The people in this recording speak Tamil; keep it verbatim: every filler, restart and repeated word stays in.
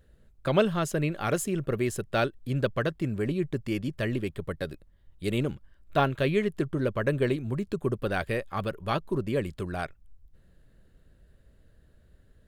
கமல்ஹாசனின் அரசியல் பிரவேசத்தால் இந்தப் படத்தின் வெளியீட்டுத் தேதி தள்ளி வைக்கப்பட்டது, எனினும் தான் கையெழுத்திட்டுள்ள படங்களை முடித்துக் கொடுப்பதாக அவர் வாக்குறுதி அளித்துள்ளார்.